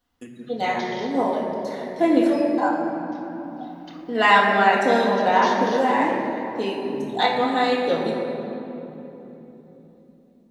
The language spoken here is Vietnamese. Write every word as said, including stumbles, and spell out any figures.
Như nào? Đúng rồi. Thế thì không biết là là ngoài chơi bóng đá các thứ ra ấy, thì anh có hay, kiểu, đi